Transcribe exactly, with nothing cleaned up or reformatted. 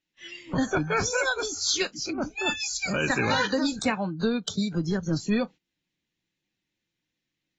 C'est bien vicieux, c'est bien vicieux. Ouais, ça. deux mille quarante-deux qui veut dire, bien sûr,